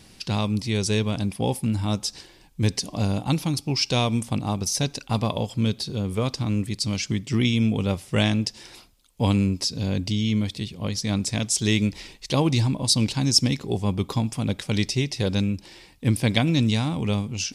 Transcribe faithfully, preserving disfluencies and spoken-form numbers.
Buchstaben, die er selber entworfen hat, mit äh, Anfangsbuchstaben von A bis Z, aber auch mit äh, Wörtern wie zum Beispiel Dream oder Friend. Und äh, die möchte ich euch sehr ans Herz legen. Ich glaube, die haben auch so ein kleines Makeover bekommen von der Qualität her, denn im vergangenen Jahr oder